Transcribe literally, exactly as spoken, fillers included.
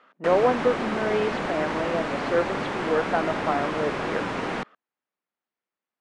No one but Marie's family and the servants who work on the farm live here.